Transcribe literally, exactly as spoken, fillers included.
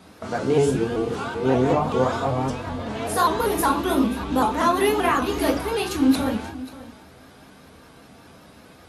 แบบนี้อยู่เลยรอบตัวเขาสองหมื่นสองกลุ่มบอกเล่าเรื่องราวที่เกิดขึ้นในชุมชน